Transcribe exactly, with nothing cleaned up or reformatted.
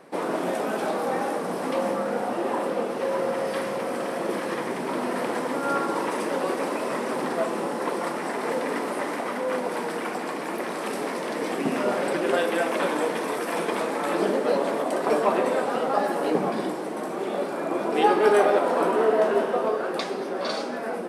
Minum dulu.